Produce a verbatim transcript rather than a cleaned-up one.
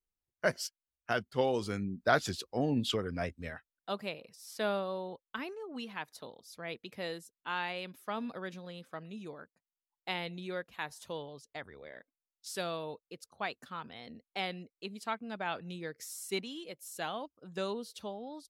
have tolls, and that's its own sort of nightmare. Okay, so I know we have tolls, right? Because I am from originally from New York, and New York has tolls everywhere. So it's quite common. And if you're talking about New York City itself, those tolls